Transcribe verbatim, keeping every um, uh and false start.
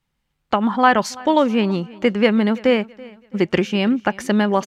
tomhle rozpoložení ty dvě minuty vydržím, tak se mi vlastně